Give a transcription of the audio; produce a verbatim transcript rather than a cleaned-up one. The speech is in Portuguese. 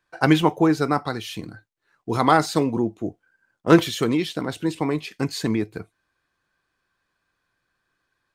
A mesma coisa na Palestina. O Hamas é um grupo anti-sionista, mas principalmente antissemita.